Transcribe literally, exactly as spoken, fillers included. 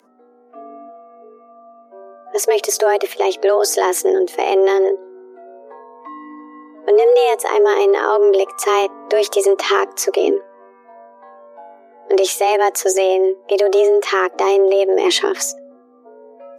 Was möchtest du heute vielleicht loslassen und verändern? Und nimm dir jetzt einmal einen Augenblick Zeit, durch diesen Tag zu gehen und dich selber zu sehen, wie du diesen Tag, dein Leben erschaffst.